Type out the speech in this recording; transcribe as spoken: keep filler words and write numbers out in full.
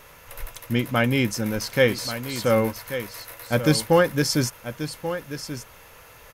meet my needs in this case. My needs so in this case. So at this point, this is at this point this is